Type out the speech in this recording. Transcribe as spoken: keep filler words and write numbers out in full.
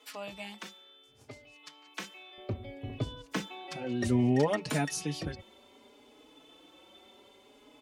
Folge. Hallo und herzlich willkommen.